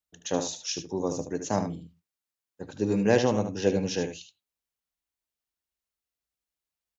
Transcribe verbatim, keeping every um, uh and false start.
Czas przypływa za plecami, jak gdybym leżał nad brzegiem rzeki.